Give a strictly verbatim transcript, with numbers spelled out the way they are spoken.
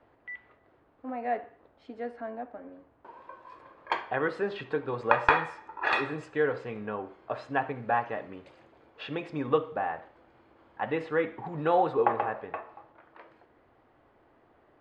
Oh my god, she just hung up on me. Ever since she took those lessons, she isn't scared of saying no, of snapping back at me. She makes me look bad. At this rate, who knows what will happen?